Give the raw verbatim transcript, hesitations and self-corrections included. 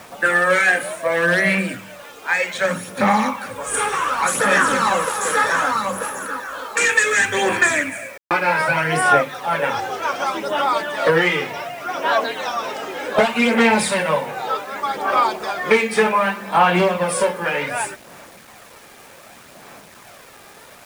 The referee. I just talk. I give me the movement. Honor and respect. Honor. Real. But hear me as you know. Benjamin, all you have a surprise.